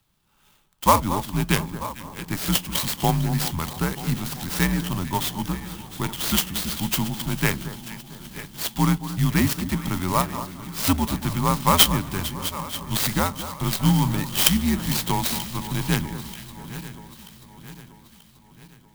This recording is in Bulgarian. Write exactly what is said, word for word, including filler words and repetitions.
Това било в неделя. Те също си спомняли смъртта и възкресението на Господа, което също се случило в неделя. Според юдейските правила, съботата била важният ден, но сега празнуваме живия Христос в неделя.